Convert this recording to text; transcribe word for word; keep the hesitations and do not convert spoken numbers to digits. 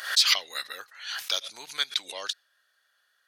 However, that movement towards